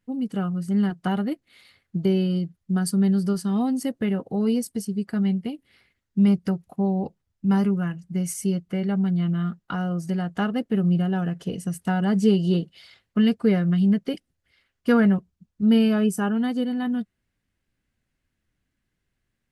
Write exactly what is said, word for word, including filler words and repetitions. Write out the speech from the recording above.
Mi trabajo es en la tarde, de más o menos dos a once, pero hoy específicamente me tocó madrugar de siete de la mañana a dos de la tarde, pero mira la hora que es, hasta ahora llegué. Ponle cuidado, imagínate que bueno, me avisaron ayer en la noche